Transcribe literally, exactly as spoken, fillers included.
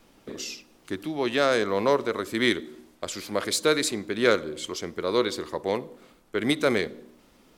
que tuvo ya el honor de recibir a sus majestades imperiales, los emperadores del Japón, permítame